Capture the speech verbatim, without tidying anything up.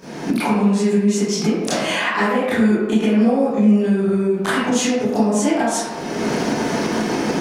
Comment nous est venue cette idée, avec euh, également une euh, précaution pour commencer, parce